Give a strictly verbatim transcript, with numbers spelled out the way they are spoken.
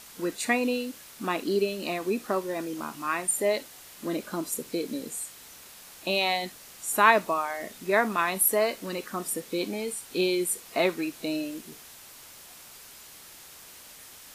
with training my eating and reprogramming my mindset when it comes to fitness. And sidebar, your mindset when it comes to fitness is everything.